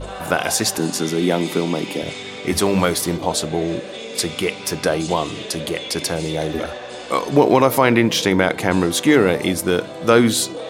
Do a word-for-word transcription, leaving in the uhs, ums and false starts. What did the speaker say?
that assistance as a young filmmaker, it's almost impossible to get to day one, to get to turning over. Uh, what, what I find interesting about Camera Obscura is that those